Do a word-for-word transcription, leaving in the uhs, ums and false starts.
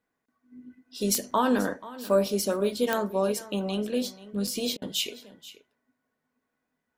He is honored for his original voice in English musicianship.